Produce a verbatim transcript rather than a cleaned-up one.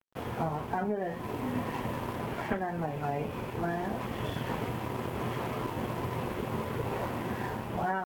Uh, I'm going to turn on my light lamp. Wow.